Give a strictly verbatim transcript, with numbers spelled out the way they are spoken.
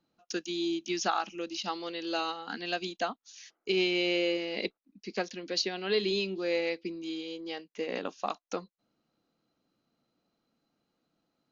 di, di usarlo, diciamo, nella, nella vita e, e più che altro mi piacevano le lingue, quindi niente, l'ho fatto.